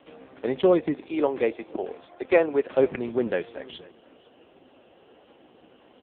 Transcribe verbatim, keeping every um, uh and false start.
and enjoys his elongated pause, again with opening window section.